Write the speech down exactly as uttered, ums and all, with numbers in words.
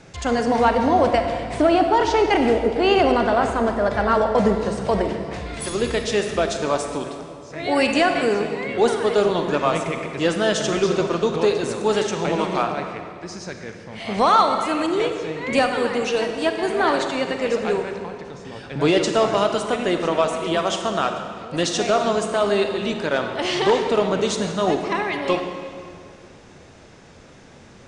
Що не змогла відмовити, своє перше інтерв'ю у Києві вона дала саме телеканалу один плюс один. Це велика честь бачити вас тут. Ой, дякую. Ось подарунок для вас. Я знаю, що ви любите продукти з козячого молока. Вау, це мені? Дякую дуже. Як ви знали, що я таке люблю? Бо я читав багато статей про вас, і я ваш фанат. Нещодавно ви стали лікарем, доктором медичних наук. Тобто